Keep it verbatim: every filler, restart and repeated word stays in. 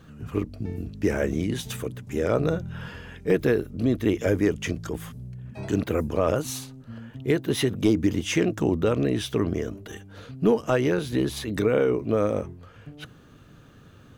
пианист, фортепиано. Это Дмитрий Аверченков, контрабас. Это Сергей Беличенко, ударные инструменты. Ну, а я здесь играю на